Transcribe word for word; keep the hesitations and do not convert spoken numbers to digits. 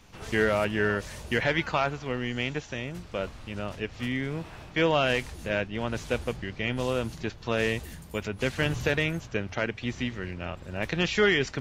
Your uh, your your heavy classes will remain the same, but you know, if you feel like that you want to step up your game a little and just play with a different settings, then try the P C version out. And I can assure you, it's